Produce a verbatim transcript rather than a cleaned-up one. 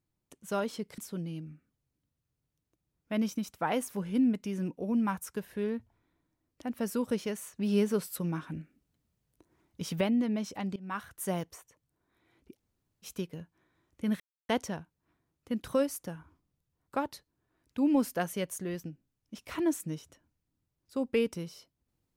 solche zu nehmen. Wenn ich nicht weiß, wohin mit diesem Ohnmachtsgefühl, dann versuche ich es, wie Jesus zu machen. Ich wende mich an die Macht selbst, die Mächtige, den Retter, den Tröster. Gott, du musst das jetzt lösen. Ich kann es nicht. So bete ich.